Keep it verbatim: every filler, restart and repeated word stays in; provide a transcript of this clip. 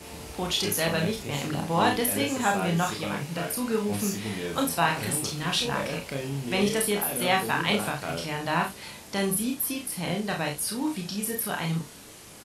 Brot steht selber nicht mehr im Labor, deswegen haben wir noch jemanden dazu gerufen, und zwar Christina Schlagheck. Wenn ich das jetzt sehr vereinfacht erklären darf, dann sieht sie Zellen dabei zu, wie diese zu einem